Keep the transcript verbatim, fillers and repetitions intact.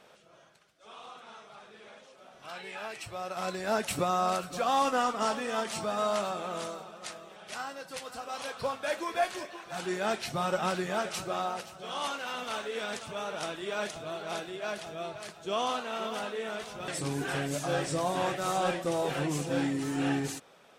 علی اکبر علی اکبر جانم علی اکبر دهنتو متبرک کن بگو بگو علی اکبر علی اکبر جانم علی اکبر علی اکبر علی اکبر جانم علی اکبر صوت اذانت داوودی